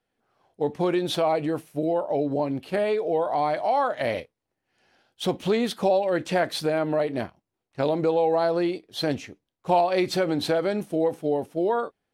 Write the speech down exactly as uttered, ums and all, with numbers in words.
or put inside your four oh one k or I R A. So please call or text them right now. Tell them Bill O'Reilly sent you. Call eight seven seven, four four four,